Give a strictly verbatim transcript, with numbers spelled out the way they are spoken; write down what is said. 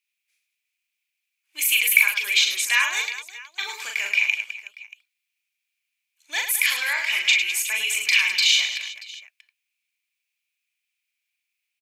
We see this calculation is valid, and we'll click OK. Let's color our countries by using time to ship.